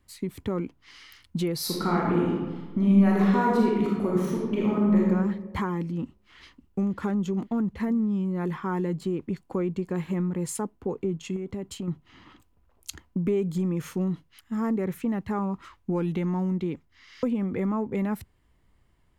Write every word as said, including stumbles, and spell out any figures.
siftol je sukaaɓe. Nyiyal ha je ɓikkoi fuɗɗi on daga taali. Ɗum kanjum on tan nyiyal haala je ɓikkoi diga hemre sappo e jeetati be gimi fu ha nder finata wolde maunde. Himɓe mauɓe naftira